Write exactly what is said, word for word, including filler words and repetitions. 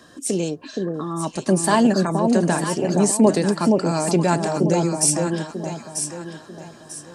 потенциальных работодателей. Они смотрят, как ребята отдаются